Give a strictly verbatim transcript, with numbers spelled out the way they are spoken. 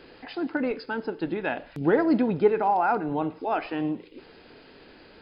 Actually pretty expensive to do that. Rarely do we get it all out in one flush, and